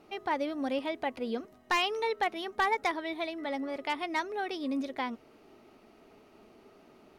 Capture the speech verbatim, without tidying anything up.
பதிவு முறைகள் பற்றியும் பயன்கள் பற்றியும் பல தகவல்களையும் வழங்குவதற்காக நம்மளோடு இணைஞ்சிருக்காங்க.